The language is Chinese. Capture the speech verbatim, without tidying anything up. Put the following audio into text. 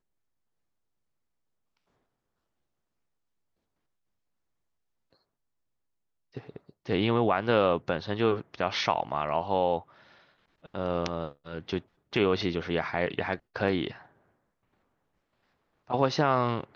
对，因为玩的本身就比较少嘛，然后呃呃，就这游戏就是也还也还可以，包括像